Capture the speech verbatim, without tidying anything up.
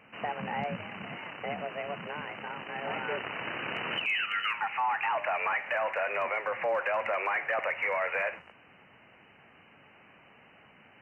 seven eight. It was, it was nice. I don't know. Uh, November four Delta, Mike Delta, November four Delta, Mike Delta, Q R Z.